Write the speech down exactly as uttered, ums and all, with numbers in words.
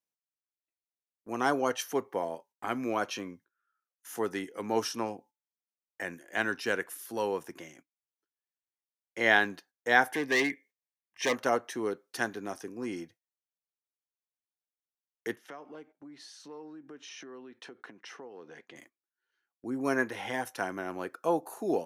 when I watch football, I'm watching for the emotional and energetic flow of the game. And after they jumped out to a ten to nothing lead, it felt like we slowly but surely took control of that game. We went into halftime, and I'm like, oh, cool.